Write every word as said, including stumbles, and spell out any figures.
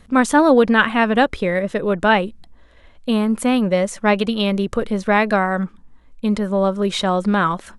Marcella would not have it up here if it would bite. And saying this, Raggedy Andy put his rag arm into the lovely shell's mouth.